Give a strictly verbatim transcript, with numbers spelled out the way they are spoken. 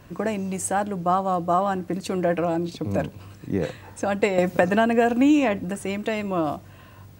కూడా ఇన్నిసార్లు బావా బావా అని పిలిచి ఉండడరా అని చెప్తారు. సో అంటే పెద్దనాన్నగారిని అట్ ద సేమ్ టైం